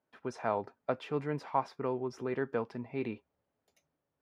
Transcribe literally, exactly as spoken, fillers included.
was held, a children's hospital was later built in Haiti.